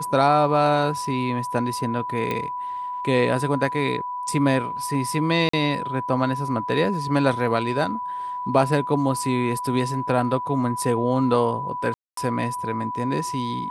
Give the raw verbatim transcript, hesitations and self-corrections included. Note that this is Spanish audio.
trabas y me están diciendo que, que hace cuenta que si me, si, si me retoman esas materias, y si me las revalidan, va a ser como si estuviese entrando como en segundo o tercer semestre, ¿me entiendes? Y